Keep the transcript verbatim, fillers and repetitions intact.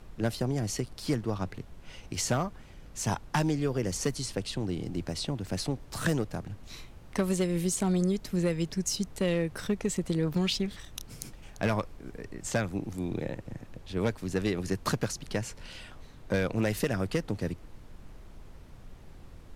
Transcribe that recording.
L'infirmière, elle sait qui elle doit rappeler. Et ça, ça a amélioré la satisfaction des, des patients de façon très notable. Quand vous avez vu cinq minutes, vous avez tout de suite euh, cru que c'était le bon chiffre ? Alors, ça, vous, vous, euh, je vois que vous, avez, vous êtes très perspicace. Euh, on avait fait la requête donc avec